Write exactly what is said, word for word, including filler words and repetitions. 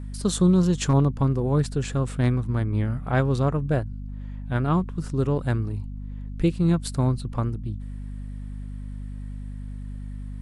So soon as it shone upon the oyster-shell frame of my mirror, I was out of bed, and out with little Emily, picking up stones upon the beach.